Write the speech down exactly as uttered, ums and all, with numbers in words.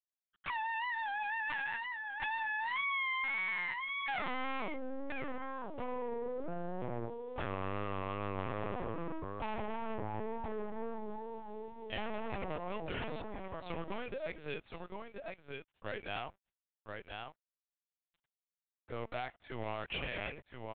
So we're going to exit. So we're going to exit right now. Right now. Go back to our chain. To our